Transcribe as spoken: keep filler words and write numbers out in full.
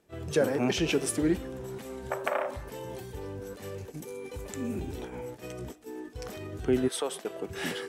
جنايت ايش انت تستوري؟ پهلی ساس دقیق